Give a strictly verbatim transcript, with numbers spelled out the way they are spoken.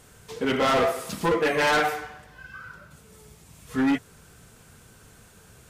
and about a foot and a half for each.